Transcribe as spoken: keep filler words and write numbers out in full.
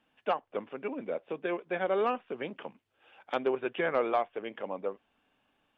stopped them from doing that. So they they had a loss of income, and there was a general loss of income on the